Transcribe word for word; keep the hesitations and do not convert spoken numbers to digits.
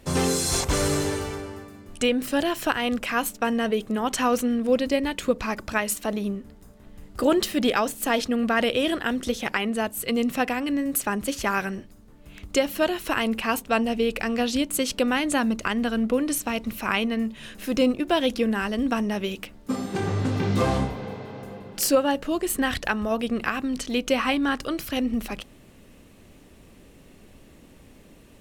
Dem Förderverein Karstwanderweg Nordhausen wurde der Naturparkpreis verliehen. Grund für die Auszeichnung war der ehrenamtliche Einsatz in den vergangenen zwanzig Jahren. Der Förderverein Karstwanderweg engagiert sich gemeinsam mit anderen bundesweiten Vereinen für den überregionalen Wanderweg. Zur Walpurgisnacht am morgigen Abend lädt der Heimat- und Fremdenverkehr